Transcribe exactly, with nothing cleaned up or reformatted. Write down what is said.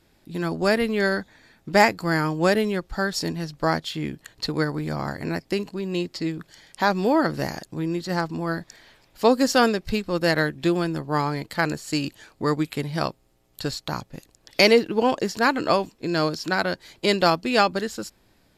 You know, what in your background, what in your person has brought you to where we are? And I think we need to have more of that. We need to have more focus on the people that are doing the wrong and kind of see where we can help to stop it. And it won't, it's not an, you know, it's not a end all be all, but it's a